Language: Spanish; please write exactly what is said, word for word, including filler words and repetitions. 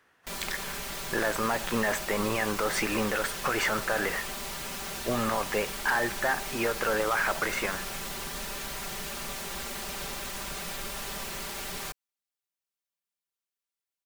Las máquinas tenían dos cilindros horizontales, uno de alta y otro de baja presión.